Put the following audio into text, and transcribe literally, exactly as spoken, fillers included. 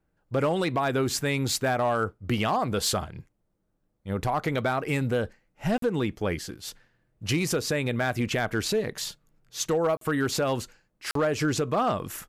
but only by those things that are beyond the sun. You know, talking about in the heavenly places. Jesus saying in Matthew chapter six, store up for yourselves treasures above,